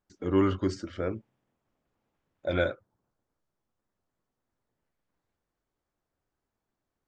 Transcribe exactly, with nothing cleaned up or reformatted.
رولر كوستر، فاهم؟ انا